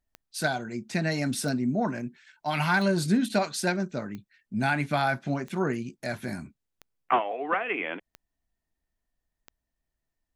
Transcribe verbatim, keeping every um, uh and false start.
Saturday, ten a.m. Sunday morning on Highlands News Talk seven thirty, ninety-five point three F M. All righty. And